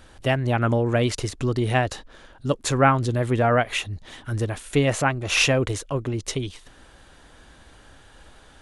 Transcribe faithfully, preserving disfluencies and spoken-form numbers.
Then the animal raised his bloody head, looked around in every direction, and in a fierce anger showed his ugly teeth.